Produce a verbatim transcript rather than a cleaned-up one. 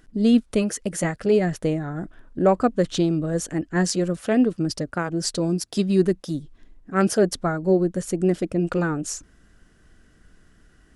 Leave things exactly as they are, lock up the chambers, and as you're a friend of Mister Cardlestone's, give you the key, answered Spargo with a significant glance.